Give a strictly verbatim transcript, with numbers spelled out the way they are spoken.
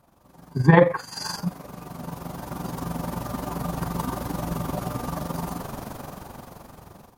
sechs,